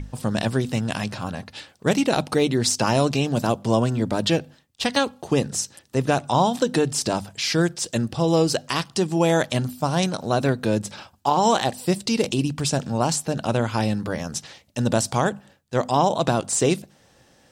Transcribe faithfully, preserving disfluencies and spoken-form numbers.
From everything iconic. Ready to upgrade your style game without blowing your budget? Check out Quince. They've got all the good stuff, shirts and polos, activewear and fine leather goods, all at fifty to eighty percent less than other high-end brands. And the best part? They're all about safe,